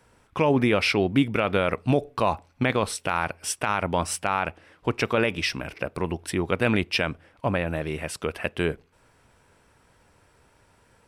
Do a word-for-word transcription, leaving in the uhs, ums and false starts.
Claudia Show, Big Brother, Mokka, Megastar, Sztárban Sztár, hogy csak a legismertebb produkciókat említsem, amely a nevéhez köthető.